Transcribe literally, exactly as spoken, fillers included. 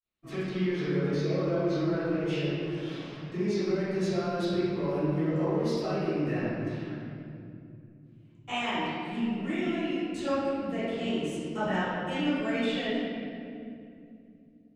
fifty years ago, they say, oh, that was a renovation. These are very dishonest people, and you're always fighting them. And he really took the case about immigration